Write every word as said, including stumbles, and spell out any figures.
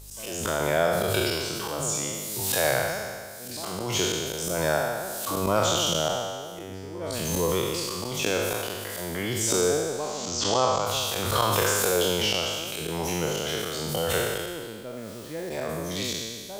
zdania w sytuacji T. Spróbujcie te zdania tłumaczyć na w głowie i spróbujcie, tak jak Anglicy, złapać ten kontekst teraźniejszości, kiedy mówimy w czasie prezentowania.